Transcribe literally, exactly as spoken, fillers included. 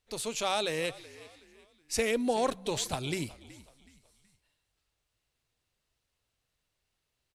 sociale è: se è morto sta lì.